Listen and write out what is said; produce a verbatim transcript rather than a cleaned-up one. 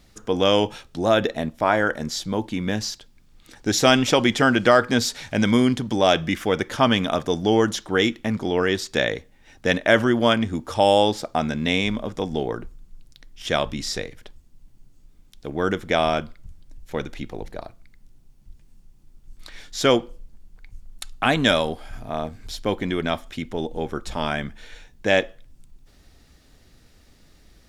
below, blood and fire and smoky mist. The sun shall be turned to darkness and the moon to blood before the coming of the Lord's great and glorious day. Then everyone who calls on the name of the Lord shall be saved. The word of God for the people of God. So I know, uh, spoken to enough people over time, that